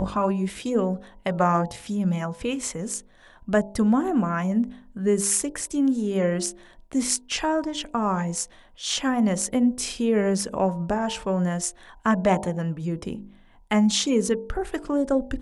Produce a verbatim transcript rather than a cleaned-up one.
how you feel about female faces, but to my mind, these sixteen years, these childish eyes, shyness and tears of bashfulness are better than beauty. And she is a perfect little